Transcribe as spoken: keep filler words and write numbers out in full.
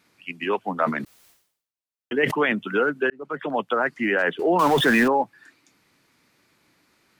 Quindío fundamental. Les cuento, yo les digo pues como tres actividades. Uno, hemos tenido